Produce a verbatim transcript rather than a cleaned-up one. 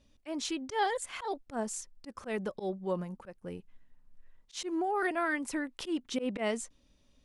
"And she does help us," declared the old woman quickly. "She more 'n earns her keep, Jabez.